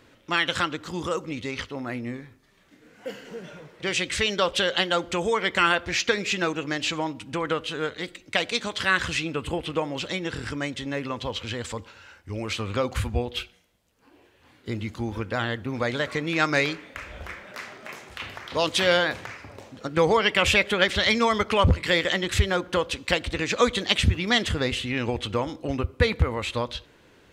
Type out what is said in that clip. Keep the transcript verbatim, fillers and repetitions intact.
Maar dan gaan de kroegen ook niet dicht om één uur. Dus ik vind dat, uh, en ook de horeca heeft een steuntje nodig, mensen. Want doordat, uh, ik, kijk, ik had graag gezien dat Rotterdam als enige gemeente in Nederland had gezegd van... jongens, dat rookverbod in die kroegen, daar doen wij lekker niet aan mee. Want uh, de horecasector heeft een enorme klap gekregen. En ik vind ook dat, kijk, er is ooit een experiment geweest hier in Rotterdam. Onder Peper was dat.